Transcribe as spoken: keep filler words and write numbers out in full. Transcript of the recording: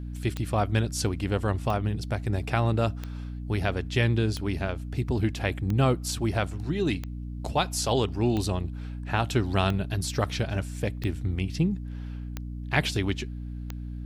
fifty-five minutes, so we give everyone five minutes back in their calendar. We have agendas, we have people who take notes, we have really quite solid rules on how to run and structure an effective meeting. Actually, which